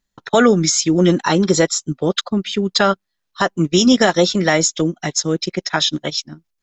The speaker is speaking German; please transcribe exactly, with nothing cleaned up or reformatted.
Apollo-Missionen eingesetzten Bordcomputer hatten weniger Rechenleistung als heutige Taschenrechner.